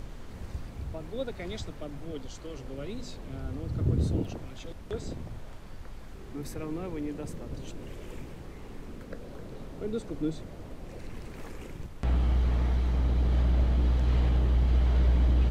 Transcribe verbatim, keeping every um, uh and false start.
Погода, конечно, подводит, что же говорить, но вот какое-то солнышко началось, но все равно его недостаточно. Пойду скупнусь.